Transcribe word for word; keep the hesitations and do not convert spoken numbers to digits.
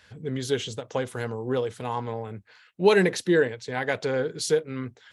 The musicians that play for him are really phenomenal, and what an experience. You know, I got to sit and